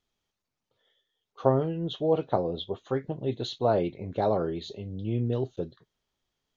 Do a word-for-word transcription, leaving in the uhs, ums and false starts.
Crone's watercolors were frequently displayed in galleries in New Milford.